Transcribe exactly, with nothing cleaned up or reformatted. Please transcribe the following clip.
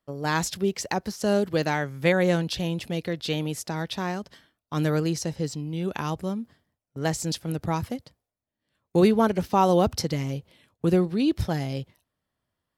last week's episode with our very own changemaker, Jamie Starchild, on the release of his new album, Lessons from the Prophet. Well, we wanted to follow up today with a replay